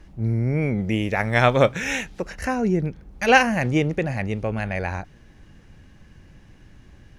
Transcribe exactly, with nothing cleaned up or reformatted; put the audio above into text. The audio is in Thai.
อืมดีจังครับตข้าวเย็นแล้วอาหารเย็นนี่เป็นอาหารเย็นประมาณไหนล่ะครับ